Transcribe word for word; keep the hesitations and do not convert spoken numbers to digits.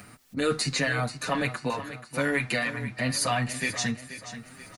Multi-genre, comic book, furry gaming, and science fiction.